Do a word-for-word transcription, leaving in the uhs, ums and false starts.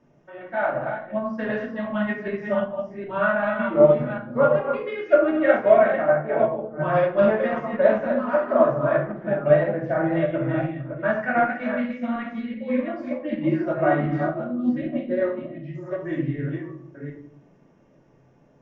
Cara, com certeza tem uma refeição assim, maravilhosa. Eu até fiquei pensando aqui agora, cara, que ó, uma, uma refeição dessa é maravilhosa, ela é muito completa, te alimenta bem. Mas, cara, eu fiquei pensando aqui, pô, e uma sobremesa para isso? Eu não tenho ideia o que pedir de sobremesa.